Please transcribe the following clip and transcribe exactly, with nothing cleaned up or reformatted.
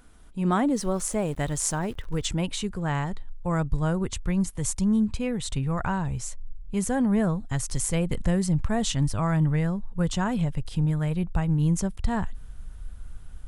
You might as well say that a sight which makes you glad, or a blow which brings the stinging tears to your eyes, is unreal as to say that those impressions are unreal which I have accumulated by means of touch.